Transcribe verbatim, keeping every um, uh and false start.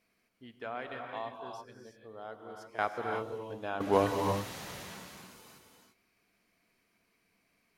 He died in office in Nicaragua's capital, Managua.